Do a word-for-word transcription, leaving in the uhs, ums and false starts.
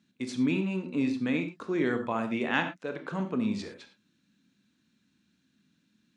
its meaning is made clear by the act that accompanies it.